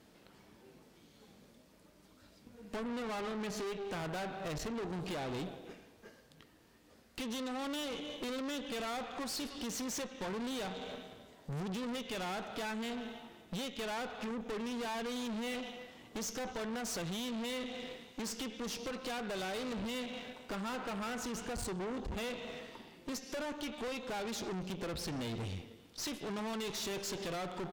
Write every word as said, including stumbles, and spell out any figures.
पढ़ने वालों में से एक तादाद ऐसे लोगों की आ गई कि जिन्होंने इल्मे किरात को सिर्फ किसी से पढ़ लिया, वजूह किरात क्या है, ये किरात क्यों पढ़ी जा रही है, इसका पढ़ना सही है, इसकी पुष्प पर क्या दलाइल है, कहां कहां से इसका सबूत है, इस तरह की कोई काविश उनकी तरफ से नहीं रही। सिर्फ उन्होंने एक शेख से किरात को